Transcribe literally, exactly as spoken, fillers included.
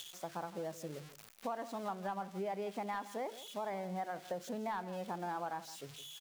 খারাপ হয়ে আসছিল। পরে শুনলাম যে আমার জিয়ারি এখানে আছে, পরে হেরাতে শুনে আমি এখানে আবার আসছি।